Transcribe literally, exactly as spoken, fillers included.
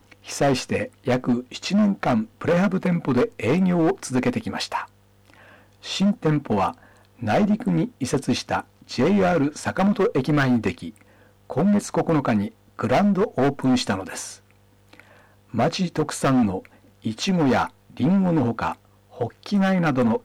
被災して約ななねんかんプレハブ店舗で営業を続けてきました。新店舗は内陸に移設した ジェイアール 坂本駅前にでき、今月ここのかにグランドオープンしたのです。町特産のいちごやりんごのほか、ホッキ貝などの